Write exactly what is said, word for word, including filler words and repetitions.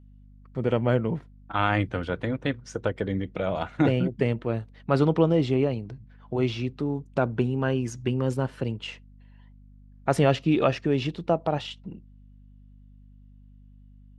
quando era mais novo. Ah, então já tem um tempo que você tá querendo ir pra lá. Tem um tempo, é. Mas eu não planejei ainda. O Egito tá bem mais, bem mais na frente. Assim, eu acho que, eu acho que o Egito tá para